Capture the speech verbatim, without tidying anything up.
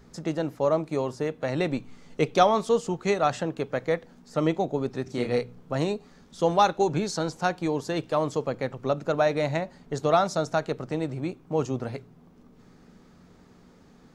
Citizen forum की ओर से पहले भी इक्यावन सौ सूखे राशन के पैकेट श्रमिकों को वितरित किए गए। वहीं सोमवार को भी संस्था की ओर से इक्यावन सौ पैकेट उपलब्ध करवाए गए हैं। इस दौरान संस्था के प्रतिनिधि भी मौजूद रहे।